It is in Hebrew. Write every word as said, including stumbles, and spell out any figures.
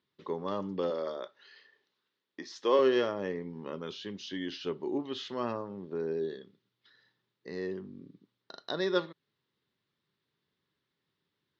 מקומם בהיסטוריה עם אנשים שישבעו בשמם, ואני דווקא